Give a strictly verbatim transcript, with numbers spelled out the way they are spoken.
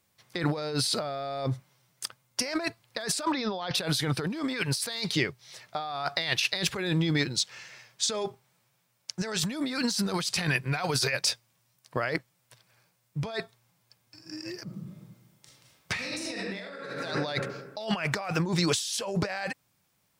It was, uh, damn it. Somebody in the live chat is going to throw New Mutants. Thank you. Uh, Anch. Anch put in New Mutants. So there was New Mutants and there was Tenet, and that was it. Right? But painting a narrative that like, oh my God, the movie was so bad.